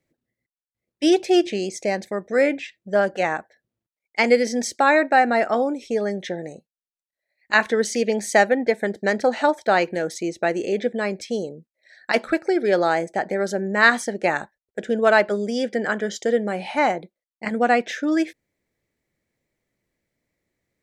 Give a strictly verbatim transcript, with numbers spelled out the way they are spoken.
B T G stands for Bridge the Gap, and it is inspired by my own healing journey. After receiving seven different mental health diagnoses by the age of nineteen, I quickly realized that there was a massive gap between what I believed and understood in my head and what I truly